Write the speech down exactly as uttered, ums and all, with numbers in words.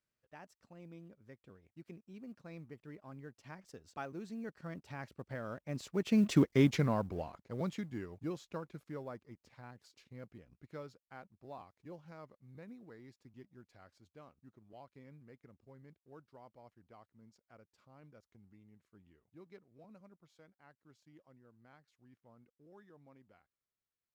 That's claiming victory. You can even claim victory on your taxes by losing your current tax preparer and switching to H and R Block. And once you do, you'll start to feel like a tax champion, because at Block, you'll have many ways to get your taxes done. You can walk in, make an appointment, or drop off your documents at a time that's convenient for you. You'll get one hundred percent accuracy on your max refund or your money back.